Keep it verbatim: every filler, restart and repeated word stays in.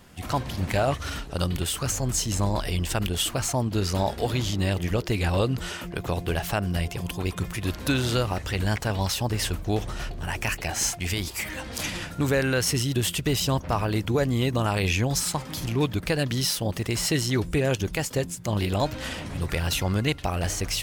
Du camping-car, un homme de soixante-six ans et une femme de soixante-deux ans originaires du Lot-et-Garonne. Le corps de la femme n'a été retrouvé que plus de deux heures après l'intervention des secours dans la carcasse du véhicule. Nouvelle saisie de stupéfiants par les douaniers dans la région. cent kilos de cannabis ont été saisis au péage de Castets dans les Landes. Une opération menée par la section